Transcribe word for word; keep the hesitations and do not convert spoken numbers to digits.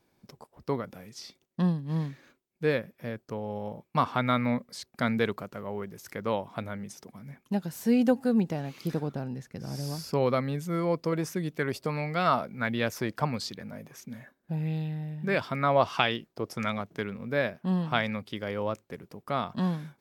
とくことが大事、うんうん、で、えーとまあ、鼻の疾患出る方が多いですけど、鼻水とかね、なんか水毒みたいな聞いたことあるんですけど、あれはそうだ、水を取りすぎてる人のがなりやすいかもしれないですね。へー。で鼻は肺とつながってるので、うん、肺の気が弱ってるとか、うん、